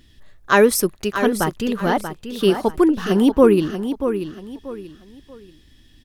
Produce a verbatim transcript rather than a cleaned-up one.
আৰু চুক্তিখন বাতিল হোৱাত সেই সপোন ভাঙি পৰিল।